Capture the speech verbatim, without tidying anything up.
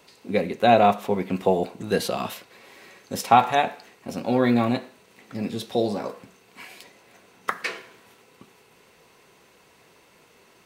We got to get that off before we can pull this off. This top hat has an O-ring on it, and it just pulls out.